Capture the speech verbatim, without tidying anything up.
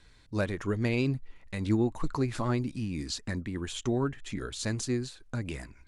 Let it remain, and you will quickly find ease and be restored to your senses again.